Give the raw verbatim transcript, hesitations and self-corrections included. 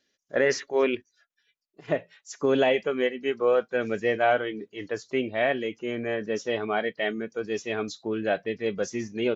अरे school school life तो मेरी भी बहुत मजेदार और इंटरेस्टिंग है। लेकिन जैसे हमारे टाइम में तो जैसे हम स्कूल जाते थे, बसेस नहीं